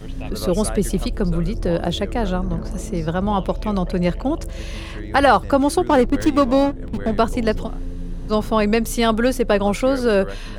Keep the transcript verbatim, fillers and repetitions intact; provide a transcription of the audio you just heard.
seront spécifiques, comme vous le dites, à chaque âge. Hein. Donc ça, c'est vraiment important d'en tenir compte. Alors, commençons par les petits bobos qui font partie de la... enfants. Et même si un bleu, c'est pas grand-chose, euh,